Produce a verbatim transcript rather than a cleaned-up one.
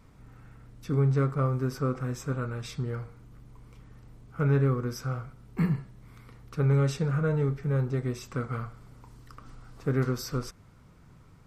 죽은 자 가운데서 다시 살아나시며 하늘에 오르사 전능하신 하나님 우편에 앉아 계시다가 저리로서